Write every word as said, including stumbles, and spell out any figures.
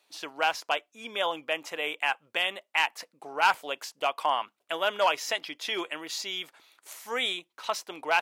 to rest by emailing Ben today at ben at graflix dot com and let him know I sent you too, and receive free custom graphics